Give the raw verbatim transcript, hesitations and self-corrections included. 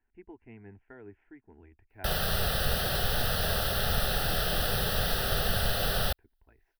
People came in fairly frequently to catch took place.